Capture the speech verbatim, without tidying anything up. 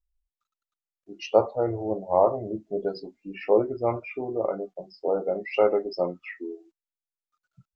Im Stadtteil Hohenhagen liegt mit der Sophie-Scholl-Gesamtschule eine von zwei Remscheider Gesamtschulen.